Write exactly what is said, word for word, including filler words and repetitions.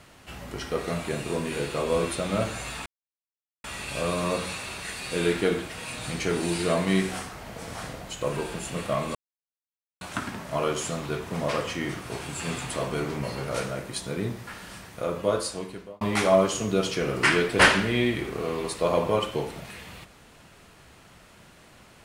բժշկական կենտրոնի ղեկավարությանը երեկել մինչև ուշ ժամի շտաբօգնությունը կանգնած անհրաժեշտության դեպքում առաջի օգնությունը ցուցաբերվում է մեր հայրենակիցներին, բայց հոգեբանի անհրաժեշտություն դեռ չեղել, եթե մի վստահաբար կօգնենք։